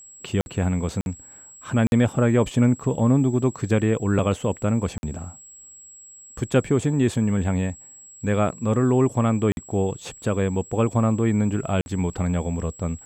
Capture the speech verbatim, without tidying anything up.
기억해야 하는 것은 하나님의 허락이 없이는 그 어느 누구도 그 자리에 올라갈 수 없다는 것입니다. 붙잡혀 오신 예수님을 향해 내가 너를 놓을 권한도 있고 십자가에 못 박을 권한도 있는 줄 알지 못하느냐고 물었던